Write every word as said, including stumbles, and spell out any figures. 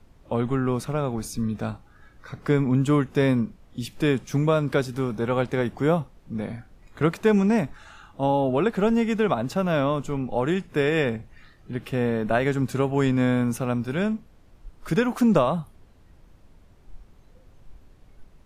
얼굴로 살아가고 있습니다. 가끔 운 좋을 땐 이십 대 중반까지도 내려갈 때가 있고요. 네, 그렇기 때문에 어, 원래 그런 얘기들 많잖아요. 좀 어릴 때 이렇게 나이가 좀 들어 보이는 사람들은 그대로 큰다.